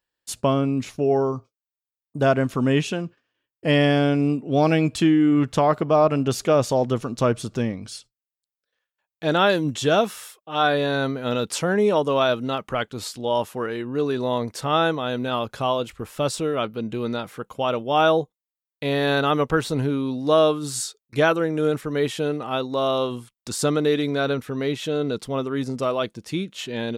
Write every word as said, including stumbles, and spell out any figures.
sponge for that information and wanting to talk about and discuss all different types of things. And I am Jeff. I am an attorney, although I have not practiced law for a really long time. I am now a college professor. I've been doing that for quite a while. And I'm a person who loves gathering new information. I love disseminating that information. It's one of the reasons I like to teach, and